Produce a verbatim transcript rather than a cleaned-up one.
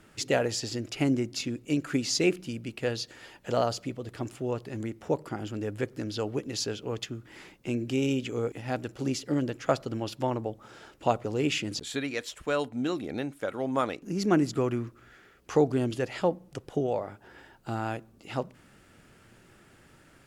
Status is intended to increase safety because it allows people to come forth and report crimes when they're victims or witnesses, or to engage or have the police earn the trust of the most vulnerable populations. The city gets twelve million dollars in federal money. These monies go to programs that help the poor, uh, help